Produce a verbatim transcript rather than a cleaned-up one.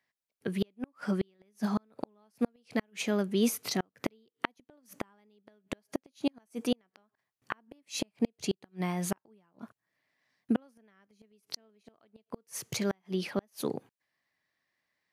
V jednu chvíli zhon u Lawsonových narušil výstřel, který, ač byl vzdálený, byl dostatečně hlasitý na to, aby všechny přítomné zaujal. Bylo znát, že výstřel vyšel od někud z přilehlých lesů.